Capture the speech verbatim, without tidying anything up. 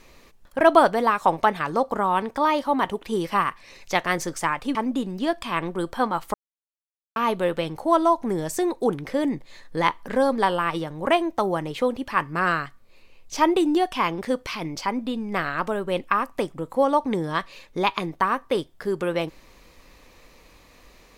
ระเบิดเวลาของปัญหาโลกร้อนใกล้เข้ามาทุกทีค่ะจากการศึกษาที่ชั้นดินเยือกแข็งหรือเพอร์มาฟรอสต์ใต้บริเวณขั้วโลกเหนือซึ่งอุ่นขึ้นและเริ่มละลายอย่างเร่งตัวในช่วงที่ผ่านมาชั้นดินเยือกแข็งคือแผ่นชั้นดินหนาบริเวณอาร์กติกหรือขั้วโลกเหนือและแอนตาร์กติกคือบริเวณ